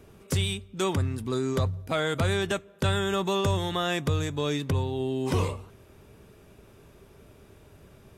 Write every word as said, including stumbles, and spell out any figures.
See, the winds blew up her bow, up down, oh below my bully boys blow.